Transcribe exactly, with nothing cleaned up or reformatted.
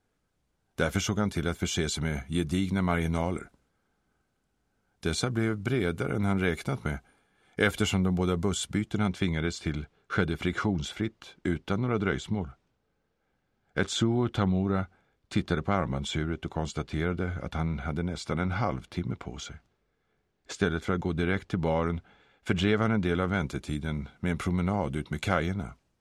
Därför såg han till att förse sig med gedigna marginaler. Dessa blev bredare än han räknat med, eftersom de båda bussbyten han tvingades till skedde friktionsfritt utan några dröjsmål. Etsuo Tamura tittade på armbandsuret och konstaterade att han hade nästan en halvtimme på sig. Istället för att gå direkt till baren fördrev han en del av väntetiden med en promenad ut med kajerna.